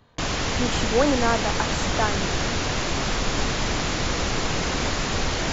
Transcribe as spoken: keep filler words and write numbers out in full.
Ничего не надо, отстань!